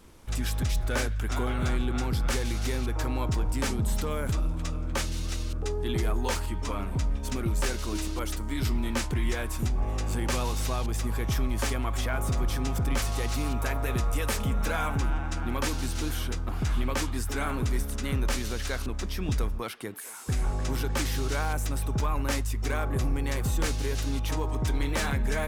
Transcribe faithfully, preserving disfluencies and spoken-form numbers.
Те, что читают прикольно, или может я легенда, кому аплодируют стоя? Или я лох ебаный? Смотрю в зеркало, типа, что вижу, мне неприятен. Заебала слабость, не хочу ни с кем общаться. Почему в тридцать один так давят детские травмы? Не могу без бывшей, не могу без драмы. Двести дней на три зажках, но почему-то в башке. Уже тысячу раз наступал на эти грабли. У меня и все, и при этом ничего, будто меня ограбили.